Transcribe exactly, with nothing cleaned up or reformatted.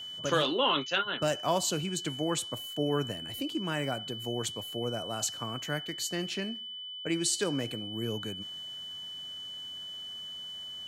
But For he, a long time. But also, he was divorced before then. I think he might have got divorced before that last contract extension, but he was still making real good.